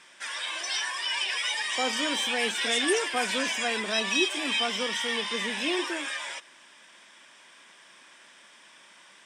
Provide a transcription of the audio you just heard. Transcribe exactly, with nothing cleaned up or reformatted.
Позор своей стране, позор своим родителям, позор своему президенту.